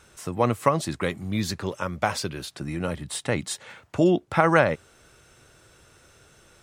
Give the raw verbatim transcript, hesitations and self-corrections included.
One of France's great musical ambassadors to the United States, Paul Paré.